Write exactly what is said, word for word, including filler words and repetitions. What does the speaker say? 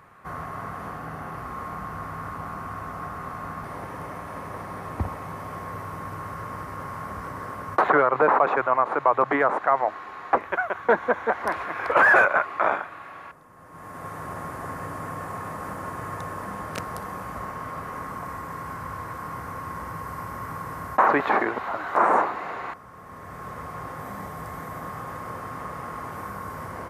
Stewardefa się do nas chyba dobija z kawą. Switch fuel.